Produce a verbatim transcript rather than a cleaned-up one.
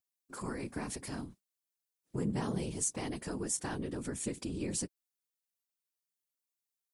Coreográfico. When Ballet Hispánico was founded over fifty years ago,